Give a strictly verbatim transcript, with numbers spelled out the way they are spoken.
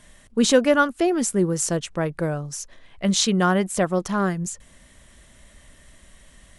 We shall get on famously with such bright girls." And she nodded several times.